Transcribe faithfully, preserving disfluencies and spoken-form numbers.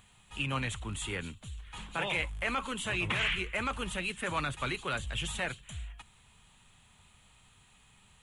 i no n'és conscient. Perquè oh. hem aconseguit hem aconseguit fer bones pel·lícules, això és cert.